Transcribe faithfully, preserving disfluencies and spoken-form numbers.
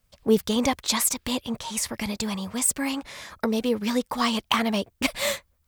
We've gained up just a bit in case we're gonna do any whispering or maybe really quiet anime